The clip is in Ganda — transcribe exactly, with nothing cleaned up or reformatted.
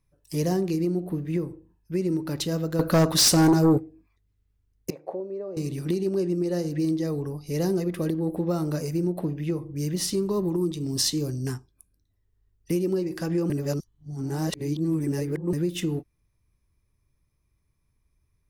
era ng'ebimu ku byo biri mu katyabaga ka kusaanawo. Ekkuumiro eryo lirimu ebimera eby'enjawulo era nga bitwalibwa okuba nga ebimu ku byo bye bisinga obulungi mu nsi yonna. Lirimu ebika by'omunaasi bikyuka